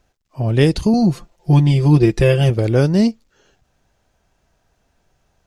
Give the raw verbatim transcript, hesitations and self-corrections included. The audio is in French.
On les trouve au niveau des terrains vallonnés.